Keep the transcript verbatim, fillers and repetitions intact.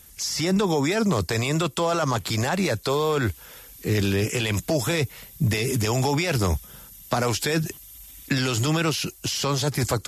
siendo gobierno, teniendo toda la maquinaria, todo el, el, el empuje de, de un gobierno. Para usted, ¿los números son satisfactorios?